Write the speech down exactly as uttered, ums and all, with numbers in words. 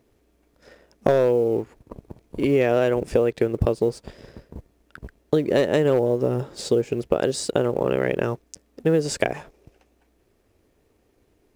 Oh, yeah, I don't feel like doing the puzzles. Like, I, I know all the solutions, but I just, I don't want it right now. Anyways, this guy.